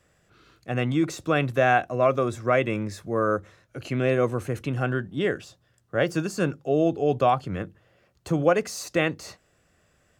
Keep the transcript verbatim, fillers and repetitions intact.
And then you explained that a lot of those writings were accumulated over fifteen hundred years, right? So this is an old, old document. To what extent